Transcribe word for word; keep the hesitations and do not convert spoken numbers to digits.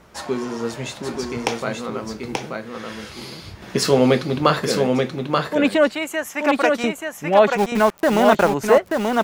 As coisas, as misturas que a gente faz lá na Vantudo. Esse foi um momento muito marcante. Esse foi um momento muito marcante. O Nit Notícias fica por aqui. Um ótimo final de semana pra você.